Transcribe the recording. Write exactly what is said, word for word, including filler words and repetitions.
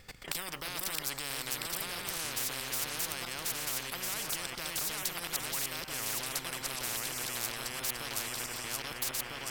In terms of the bathrooms again, and clean out the it's like, you know, I mean, I get that sentiment of wanting, you know, a lot of money comes away from these areas, but like, you know,